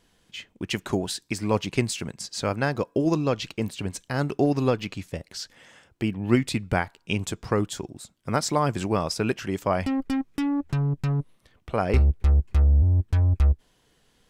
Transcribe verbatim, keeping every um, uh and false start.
which of course is Logic Instruments. So I've now got all the Logic Instruments and all the Logic effects being routed back into Pro Tools. And that's live as well. So literally if I play,